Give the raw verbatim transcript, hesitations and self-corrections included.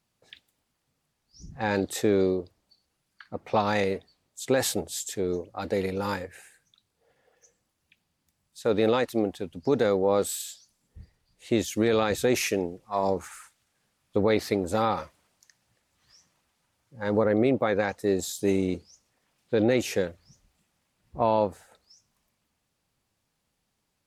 and to apply its lessons to our daily life. So the enlightenment of the Buddha was his realization of the way things are. And what I mean by that is the, the nature of